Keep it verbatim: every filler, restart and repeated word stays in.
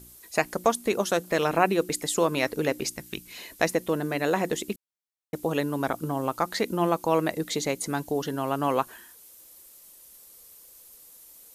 Sähköposti osoitteella radio piste suomi ät yle piste fi tai sitten tuonne meidän lähetys ja puhelinnumero nolla kaksi nolla kolme yksi seitsemän kuusi nolla nolla.